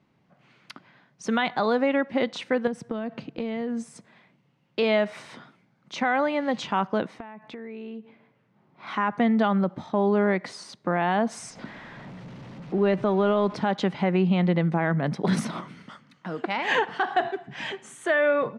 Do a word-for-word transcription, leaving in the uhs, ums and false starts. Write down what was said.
So my elevator pitch for this book is, if Charlie and the Chocolate Factory happened on the Polar Express with a little touch of heavy-handed environmentalism. Okay. um, so